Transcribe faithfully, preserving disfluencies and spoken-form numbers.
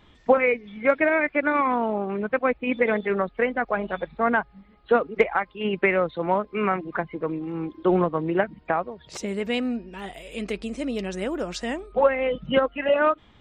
Pues yo creo que no, no te puedo decir, pero entre unos treinta, cuarenta personas so, de aquí, pero somos casi do, unos dos mil afectados. Se deben entre quince millones de euros, ¿eh? Pues yo creo